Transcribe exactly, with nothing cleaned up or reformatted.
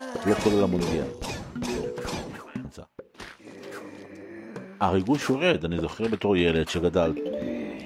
blocco della מונדיאל. הריגוש יורד, אני זוכר בתור ילד שגדל